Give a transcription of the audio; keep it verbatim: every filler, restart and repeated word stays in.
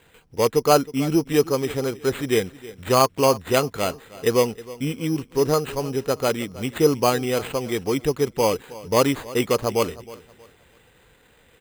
গতকাল ইউরোপীয় কমিশনের প্রেসিডেন্ট জ্যাঁ-ক্লদ জাঙ্কার এবং ইইউর প্রধান সমঝোতাকারী মিচেল বার্নিয়ার সঙ্গে বৈঠকের পর বরিস এই কথা বলেন।